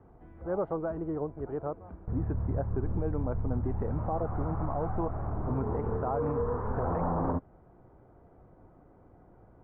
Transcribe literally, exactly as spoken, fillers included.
selber schon so einige Runden gedreht hat. Das ist jetzt die erste Rückmeldung mal von einem D T M-Fahrer zu unserem Auto. Man muss echt sagen, perfekt.